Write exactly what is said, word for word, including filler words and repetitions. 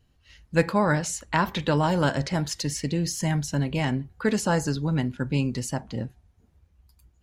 The chorus, after Delilah attempts to seduce Samson again, criticizes women for being deceptive.